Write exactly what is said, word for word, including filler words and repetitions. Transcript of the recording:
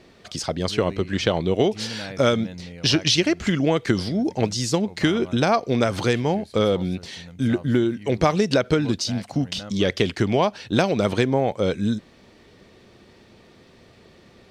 qui sera bien sûr un peu plus cher en euros. Euh, je, j'irai plus loin que vous en disant que là, on a vraiment... Euh, le, le, on parlait de l'Apple de Tim Cook il y a quelques mois. Là, on a vraiment... Euh,